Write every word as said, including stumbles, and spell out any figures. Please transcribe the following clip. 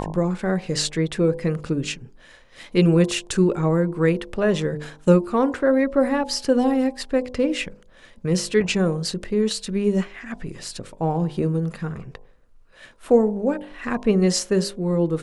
brought our history to a conclusion, in which, to our great pleasure, though contrary perhaps to thy expectation, Mister Jones appears to be the happiest of all humankind. For what happiness this world of